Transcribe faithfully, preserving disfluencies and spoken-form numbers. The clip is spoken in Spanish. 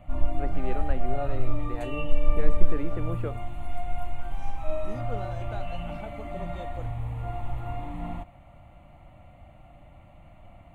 recibieron ayuda de, de aliens. Ya ves que te dice mucho. Sí, pero la neta, ajá, como que por...